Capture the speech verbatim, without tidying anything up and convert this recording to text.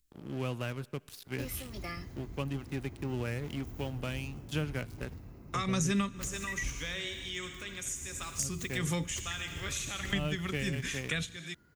o Helldivers para perceber o quão divertido aquilo é e o quão bem já jogaste, certo? Ah, mas eu, não, mas eu não joguei e eu tenho a certeza absoluta okay. que eu vou gostar e que vou achar muito okay, divertido. Okay. Queres que eu diga?